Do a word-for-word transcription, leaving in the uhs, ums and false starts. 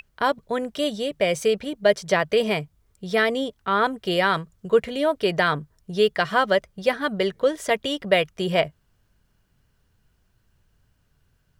अब उनके ये पैसे भी बच जाते हैं, यानी आम के आम, गुठलियों के दाम, ये कहावत यहाँ बिल्कुल सटीक बैठती है।